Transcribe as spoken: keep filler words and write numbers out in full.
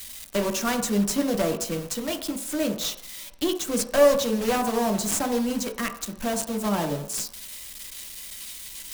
They were trying to intimidate him, to make him flinch. Each was urging the other on to some immediate act of personal violence.